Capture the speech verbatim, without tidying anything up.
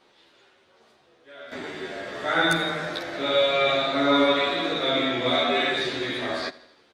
Kan